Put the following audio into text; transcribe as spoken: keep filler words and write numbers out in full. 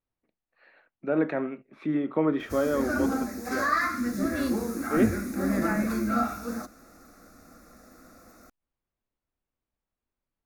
ده اللي كان فيه كوميدي شوية ومضحك وفيه ايه.